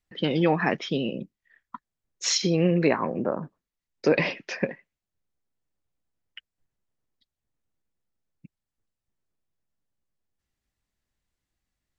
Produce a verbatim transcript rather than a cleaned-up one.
天用还挺清凉的。对对。